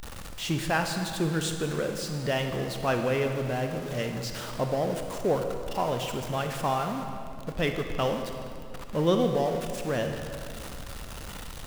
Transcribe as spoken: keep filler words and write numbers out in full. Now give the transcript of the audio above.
She fastens to her spinnerets and dangles, by way of a bag of eggs, a ball of cork polished with my file, a paper pellet, a little ball of thread.